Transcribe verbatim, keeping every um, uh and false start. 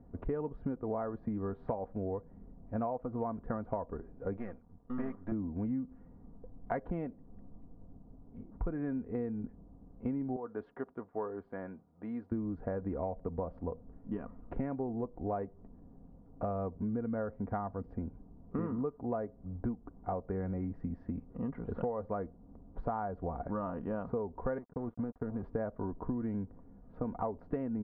Caleb Smith, the wide receiver, sophomore, and offensive lineman Terrence Harper. Again, big dude. When you, I can't put it in, in any more descriptive words than these dudes had the off the bus look. Yeah. Campbell looked like a Mid-American Conference team. Mm. It looked like Duke out there in the A C C. Interesting. As far as like size wise. Right. Yeah. So credit Coach Minter and his staff for recruiting some outstanding